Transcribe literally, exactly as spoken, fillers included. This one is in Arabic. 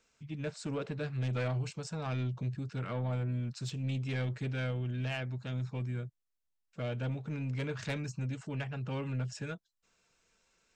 يجي نفسه الوقت ده ما يضيعهوش مثلا على الكمبيوتر او على السوشيال ميديا وكده واللعب والكلام الفاضي ده. فده ممكن جانب خامس نضيفه، ان احنا نطور من نفسنا.